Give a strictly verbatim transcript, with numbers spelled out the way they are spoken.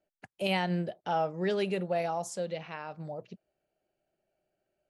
and a really good way also to have more people